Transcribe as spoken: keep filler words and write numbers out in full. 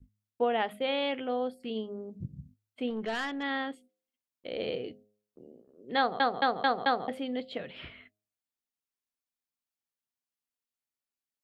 por hacerlo, sin, sin ganas. eh, no, no, no, no, no, así no es chévere.